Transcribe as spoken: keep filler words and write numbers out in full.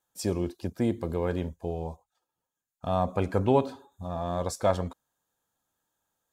тестируют киты, поговорим по Polkadot, расскажем,